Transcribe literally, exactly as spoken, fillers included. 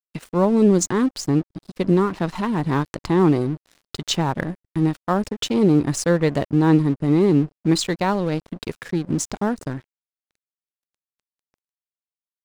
If Roland was absent, he could not have had half the town in to chatter, and if Arthur Channing asserted that none had been in, Mister Galloway could give credence to Arthur.